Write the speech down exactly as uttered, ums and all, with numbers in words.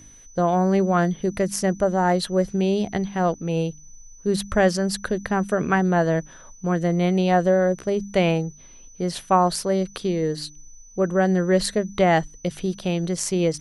the only one who could sympathize with me and help me, whose presence could comfort my mother more than any other earthly thing, is falsely accused, would run the risk of death if he came to see his